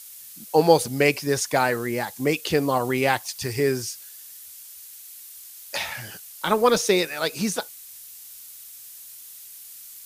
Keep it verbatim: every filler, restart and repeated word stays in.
almost make this guy react, make Kinlaw react to his, I don't want to say it like he's not,